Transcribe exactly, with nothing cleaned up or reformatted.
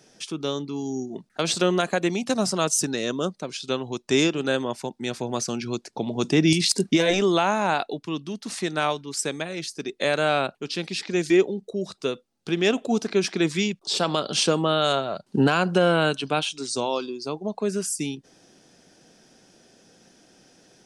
estudando... Tava estudando na Academia Internacional de Cinema, tava estudando roteiro, né? Uma, minha formação de, como roteirista. E aí lá, o produto final do semestre era... Eu tinha que escrever um curta. Primeiro curta que eu escrevi chama, chama Nada Debaixo dos Olhos, alguma coisa assim.